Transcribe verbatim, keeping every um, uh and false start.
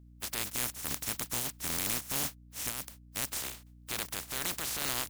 Big gift from Typical to Meaningful. Shop Etsy. Get up to thirty percent off